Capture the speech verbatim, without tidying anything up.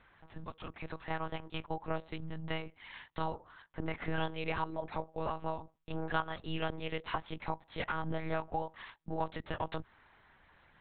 같은 것도 계속 새로 생기고 그럴 수 있는데 또 근데 그런 일이 한번 겪고 나서 인간은 이런 일을 다시 겪지 않으려고 뭐 어쨌든 어떤